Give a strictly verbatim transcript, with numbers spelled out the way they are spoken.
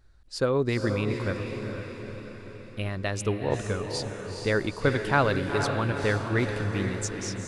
So they remain equivocal. And as the world goes, their equivocality is one of their great conveniences.